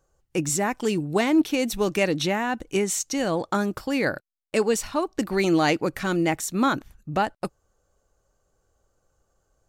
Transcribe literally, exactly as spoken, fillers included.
Exactly when kids will get a jab is still unclear. It was hoped the green light would come next month, but